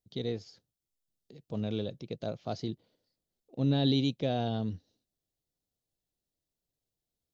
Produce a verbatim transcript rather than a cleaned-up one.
quieres eh, ponerle la etiqueta fácil, una lírica